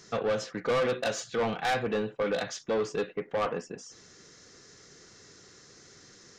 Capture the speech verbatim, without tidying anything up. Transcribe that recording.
That was regarded as strong evidence for the explosive hypothesis.